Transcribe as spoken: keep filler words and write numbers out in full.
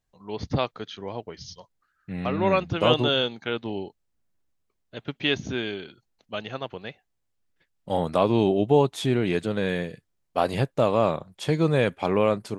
로스트아크 주로 하고 있어. 음, 나도, 발로란트면은 그래도 에프피에스 많이 하나 보네? 어, 나도 오버워치를 예전에 많이 했다가 최근에 발로란트로